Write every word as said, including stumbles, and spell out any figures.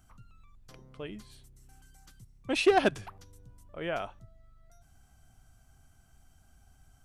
Please? My shed! Oh yeah.